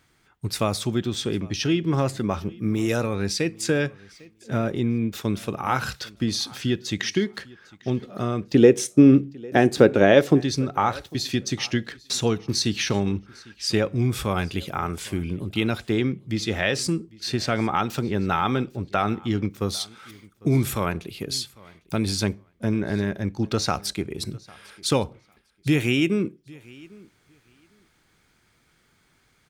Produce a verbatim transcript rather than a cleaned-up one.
Und zwar so, wie du es soeben beschrieben hast. Wir machen mehrere Sätze äh, in, von, von acht bis vierzig Stück. Und äh, die letzten eins, zwei, drei von diesen acht bis vierzig Stück sollten sich schon sehr unfreundlich anfühlen. Und je nachdem, wie sie heißen, sie sagen am Anfang ihren Namen und dann irgendwas Unfreundliches. Dann ist es ein, ein, eine, ein guter Satz gewesen. So, wir reden...